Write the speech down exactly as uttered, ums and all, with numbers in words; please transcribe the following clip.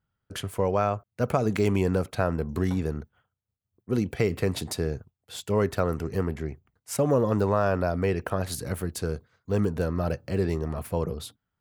for a while. That probably gave me enough time to breathe and really pay attention to storytelling through imagery. Somewhere on the line, I made a conscious effort to limit the amount of editing in my photos.